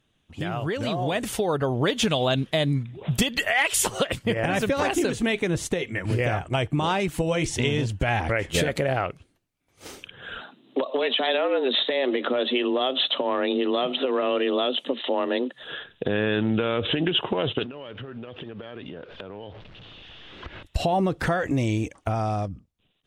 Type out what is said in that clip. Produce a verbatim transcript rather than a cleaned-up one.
He no, really no. went for it original and, and did excellent. Yeah. And I feel impressive. like he was making a statement with yeah. that. Like, my voice mm-hmm. is back. Right, yeah. check it out. Which I don't understand, because he loves touring, he loves the road, he loves performing. And uh, fingers crossed, but no, I've heard nothing about it yet at all. Paul McCartney uh,